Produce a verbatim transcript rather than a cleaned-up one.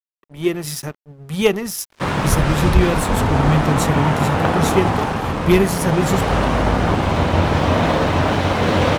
bienes y, bienes y servicios diversos con un aumento del cero coma veintisiete por ciento, bienes y servicios